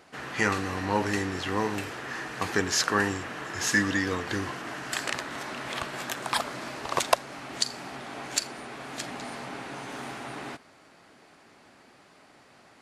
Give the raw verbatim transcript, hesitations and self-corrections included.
He don't know I'm over here in this room. I'm finna scream and see what he gonna do.